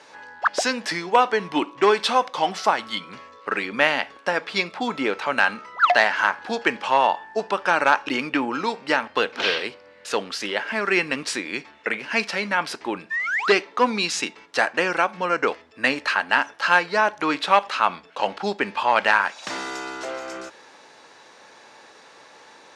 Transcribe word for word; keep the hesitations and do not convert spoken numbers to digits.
ซึ่งถือว่าเป็นบุตรโดยชอบของฝ่ายหญิงหรือแม่แต่เพียงผู้เดียวเท่านั้นแต่หากผู้เป็นพ่ออุปการะเลี้ยงดูลูกอย่างเปิดเผยส่งเสียให้เรียนหนังสือหรือให้ใช้นามสกุลเด็กก็มีสิทธิ์จะได้รับมรดกในฐานะทายาทโดยชอบธรรมของผู้เป็นพ่อได้